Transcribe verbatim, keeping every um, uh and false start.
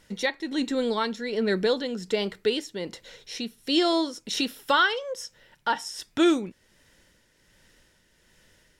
dejectedly doing laundry in their building's dank basement, she feels, she finds a spoon.